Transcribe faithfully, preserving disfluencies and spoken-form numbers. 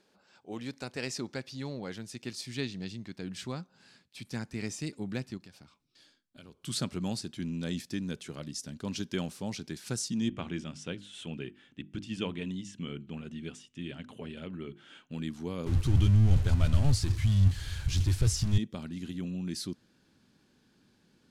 Au lieu de t'intéresser aux papillons ou à je ne sais quel sujet, j'imagine que tu as eu le choix, tu t'es intéressé aux blattes et aux cafards. Alors, tout simplement, c'est une naïveté de naturaliste. Quand j'étais enfant, j'étais fasciné par les insectes. Ce sont des, des petits organismes dont la diversité est incroyable. On les voit autour de nous en permanence. Et puis, j'étais fasciné par les grillons, les sauterelles.